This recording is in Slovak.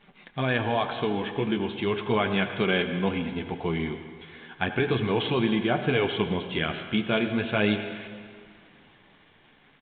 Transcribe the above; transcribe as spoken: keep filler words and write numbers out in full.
ale aj hoaxov o škodlivosti očkovania, ktoré mnohých znepokojujú. Aj preto sme oslovili viaceré osobnosti a spýtali sme sa ich,